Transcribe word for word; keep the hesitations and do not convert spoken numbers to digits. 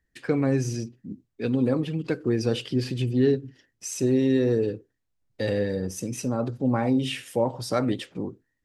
Mas eu não lembro de muita coisa. Eu acho que isso devia ser, é, ser ensinado com mais foco, sabe? Tipo,